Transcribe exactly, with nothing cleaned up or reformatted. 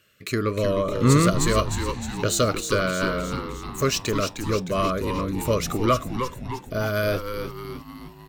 Kul att vara mm. så, så, så jag, jag sökte eh, först till att jobba inom förskola. Eh,